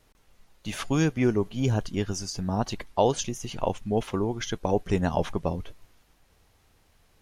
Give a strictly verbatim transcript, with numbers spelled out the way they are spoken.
Die frühe Biologie hat ihre Systematik ausschließlich auf morphologische Baupläne aufgebaut.